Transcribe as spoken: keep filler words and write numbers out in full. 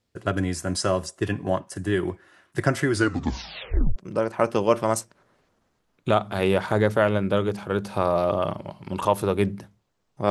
that Lebanese themselves didn't want to do. The country was able to درجة حرارة الغرفة مثلا. لا، هي حاجة فعلا درجة حرارتها منخفضة جدا.